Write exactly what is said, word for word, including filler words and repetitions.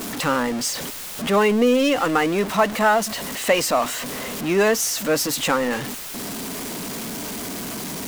times. Join me on my new podcast, Face Off, U S versus China.